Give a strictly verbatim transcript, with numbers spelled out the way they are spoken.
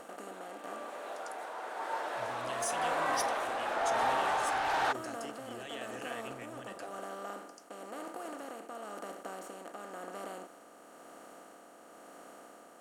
Baina ezin egon besteari, txokola izanetatik bidaia ederra egin genuen eta. Ennen kuin veri palautettaisiin, annan veren